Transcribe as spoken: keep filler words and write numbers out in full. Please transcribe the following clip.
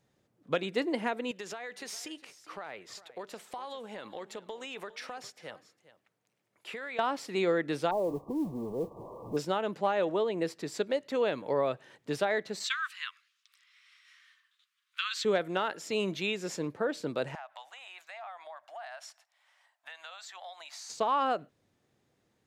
But he didn't have any desire to seek Christ or to follow him or to believe or trust him. Curiosity or a desire to see Jesus does not imply a willingness to submit to him or a desire to serve him. Those who have not seen Jesus in person but have believed, they are more blessed than those who only saw